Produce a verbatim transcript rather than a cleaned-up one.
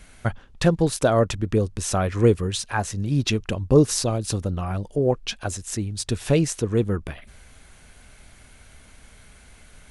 Temples that are to be built beside rivers, as in Egypt on both sides of the Nile, ought, as it seems, to face the river bank.